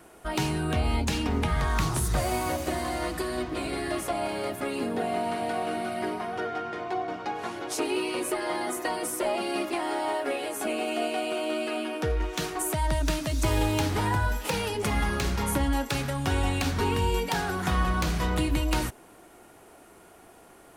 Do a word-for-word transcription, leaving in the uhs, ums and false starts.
Are you ready now? Spread the good news everywhere. Jesus the Savior is here. Celebrate the day love came down. Celebrate the way we know how. Giving us